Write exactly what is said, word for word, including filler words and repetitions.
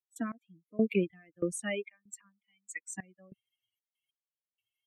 沙田科技大道西間餐廳食西多士